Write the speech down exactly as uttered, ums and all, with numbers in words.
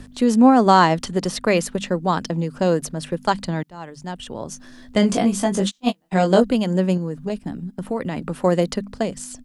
She was more alive to the disgrace which her want of new clothes must reflect on her daughter's nuptials than to any sense of shame at her eloping and living with Wickham a fortnight before they took place.